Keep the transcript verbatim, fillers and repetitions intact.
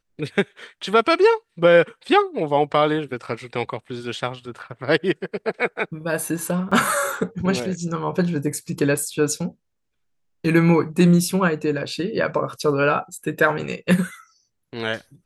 Tu vas pas bien? Bah, viens, on va en parler. Je vais te rajouter encore plus de charges de travail. Bah, c'est ça. Moi, je lui ai Ouais. dit, non, mais en fait, je vais t'expliquer la situation. Et le mot démission a été lâché, et à partir de là, c'était terminé. Ouais.